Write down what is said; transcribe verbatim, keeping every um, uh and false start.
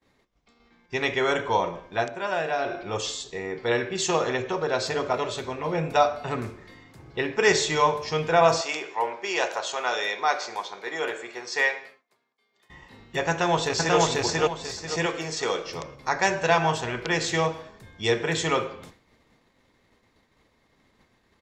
tiene que ver con, la entrada era los, eh, pero el piso, el stop era cero catorce con noventa. El precio, yo entraba así, rompía esta zona de máximos anteriores, fíjense. Y acá estamos en cero quince ocho. Acá entramos en el precio y el precio lo